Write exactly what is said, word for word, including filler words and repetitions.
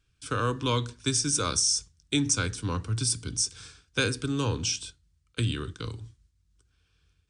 For our blog This Is Us, insights from our participants, that has been launched a year ago.